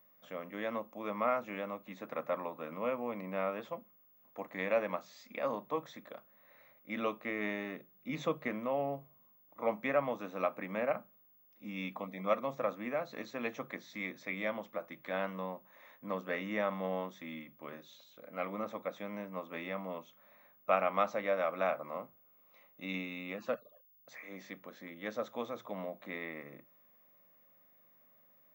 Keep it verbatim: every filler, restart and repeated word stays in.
Yo ya no pude más, yo ya no quise tratarlo de nuevo ni nada de eso, porque era demasiado tóxica. Y lo que hizo que no rompiéramos desde la primera y continuar nuestras vidas es el hecho que sí, seguíamos platicando, nos veíamos y pues en algunas ocasiones nos veíamos para más allá de hablar, ¿no? Y esa, sí, sí, pues sí, y esas cosas como que